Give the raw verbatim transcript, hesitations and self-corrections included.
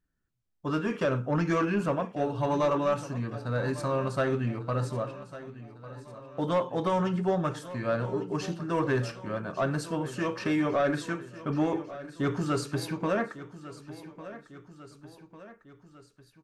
O da diyor ki yani onu gördüğün zaman o havalı arabalar sürüyor mesela, insanlar ona saygı duyuyor, parası var. O da o da onun gibi olmak istiyor yani, o, o şekilde ortaya çıkıyor yani, annesi babası yok, şeyi yok, ailesi yok ve bu Yakuza spesifik olarak Yakuza spesifik olarak Yakuza spesifik olarak Yakuza spesifik